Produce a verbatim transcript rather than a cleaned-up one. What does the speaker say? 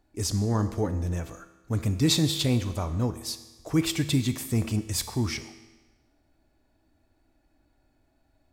is more important than ever. When conditions change without notice, quick strategic thinking is crucial.